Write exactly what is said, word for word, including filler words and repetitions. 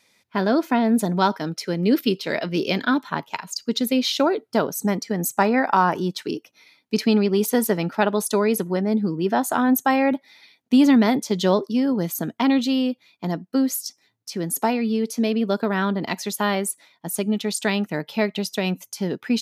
Hello, friends, and welcome to a new feature of the In Awe podcast, which is a short dose meant to inspire awe each week. Between releases of incredible stories of women who leave us awe-inspired, these are meant to jolt you with some energy and a boost to inspire you to maybe look around and exercise a signature strength or a character strength to appreciate